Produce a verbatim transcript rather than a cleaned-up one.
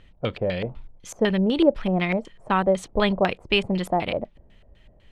Okay. So the media planners saw this blank white space and decided,